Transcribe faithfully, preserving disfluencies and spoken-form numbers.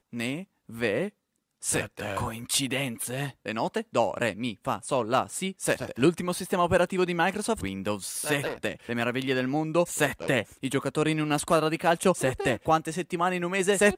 neve, sette. Coincidenze? Le note? Do, re, mi, fa, sol, la, si, sette. L'ultimo sistema operativo di Microsoft? Windows sette. Le meraviglie del mondo? sette. I giocatori in una squadra di calcio? sette. Quante settimane in un mese? sette.